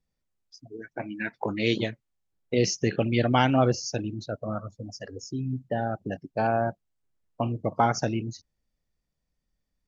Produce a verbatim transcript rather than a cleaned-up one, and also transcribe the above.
Salgo a caminar con ella. Este, con mi hermano a veces salimos a tomarnos una cervecita, a platicar. Con mi papá salimos